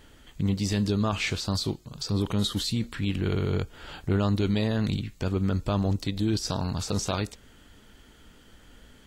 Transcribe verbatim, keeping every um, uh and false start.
une dizaine de marches sans, sans aucun souci, puis le, le lendemain, ils ne peuvent même pas monter deux sans, sans s'arrêter.